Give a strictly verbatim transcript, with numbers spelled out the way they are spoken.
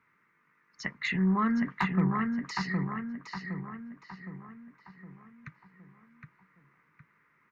Section one, Section upper one, right, upper right, upper right, upper right, upper right, upper right.